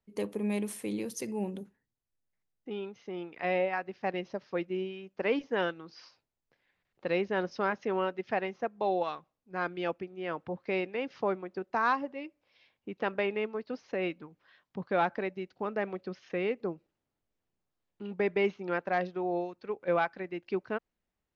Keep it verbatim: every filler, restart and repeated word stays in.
Ter o primeiro filho e o segundo. Sim, sim. É, a diferença foi de três anos. Três anos foi assim uma diferença boa, na minha opinião, porque nem foi muito tarde e também nem muito cedo. Porque eu acredito que quando é muito cedo, um bebezinho atrás do outro, eu acredito que o